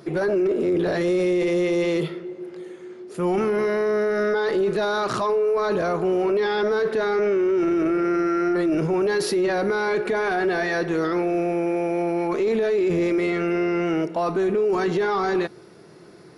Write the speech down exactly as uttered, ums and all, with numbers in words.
إليه ثم إذا خوله نعمة منه نسي ما كان يدعو إليه من قبل وجعل